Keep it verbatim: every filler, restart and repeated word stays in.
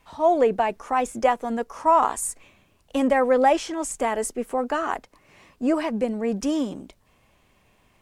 holy by Christ's death on the cross in their relational status before God. You have been redeemed.